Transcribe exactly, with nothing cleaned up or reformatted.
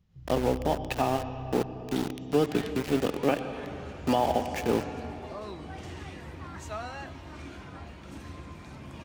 A robot car would be able to give you the right amount of thrill.